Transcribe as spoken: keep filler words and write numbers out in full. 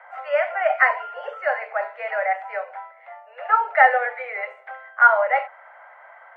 Siempre al inicio de cualquier oración. Nunca lo olvides. Ahora